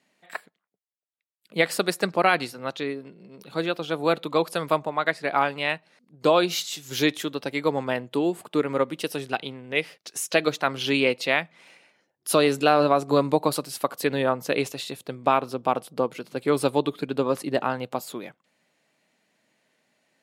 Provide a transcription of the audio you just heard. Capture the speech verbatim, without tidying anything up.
Jak sobie z tym poradzić? To znaczy, chodzi o to, że w Where to Go chcemy wam pomagać realnie dojść w życiu do takiego momentu, w którym robicie coś dla innych, z czegoś tam żyjecie, co jest dla was głęboko satysfakcjonujące i jesteście w tym bardzo, bardzo dobrzy. Do takiego zawodu, który do was idealnie pasuje.